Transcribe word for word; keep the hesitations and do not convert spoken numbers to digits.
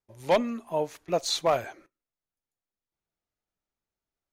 Vonn auf Platz zwei.